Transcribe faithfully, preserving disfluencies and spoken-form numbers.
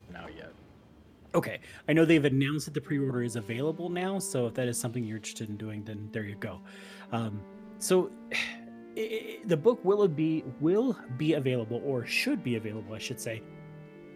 now yet. Okay, I know they've announced that the pre-order is available now, so if that is something you're interested in doing, then there you go. Um, so it, the book will be will be available, or should be available, I should say,